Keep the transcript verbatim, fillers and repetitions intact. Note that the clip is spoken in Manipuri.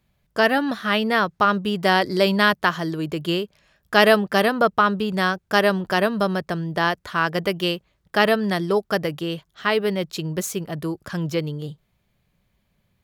ꯀꯔꯝ ꯍꯥꯏꯅ ꯄꯥꯝꯕꯤꯗ ꯂꯥꯏꯅꯥ ꯇꯥꯍꯜꯂꯣꯏꯗꯒꯦ, ꯀꯔꯝ ꯀꯔꯝꯕ ꯄꯥꯝꯕꯤꯅ ꯀꯔꯝ ꯀꯔꯝꯕ ꯃꯇꯝꯗ ꯊꯥꯒꯗꯒꯦ, ꯀꯔꯝꯅ ꯂꯣꯛꯀꯗꯒꯦ ꯍꯥꯏꯕꯅꯆꯤꯡꯕꯁꯤꯡ ꯑꯗꯨ ꯈꯪꯖꯅꯤꯡꯢ꯫